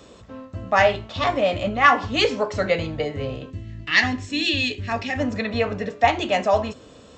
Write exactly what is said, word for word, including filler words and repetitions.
by Kevin, and now his rooks are getting busy. I don't see how Kevin's gonna be able to defend against all these